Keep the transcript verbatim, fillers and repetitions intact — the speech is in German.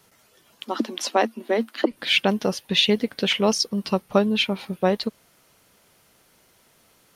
Nach dem Zweiten Weltkrieg stand das beschädigte Schloss unter polnischer Verwaltung.